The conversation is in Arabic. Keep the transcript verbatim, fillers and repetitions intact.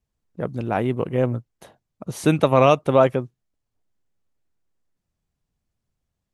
يا ابن اللعيبة جامد. بس انت فرهدت بقى كده.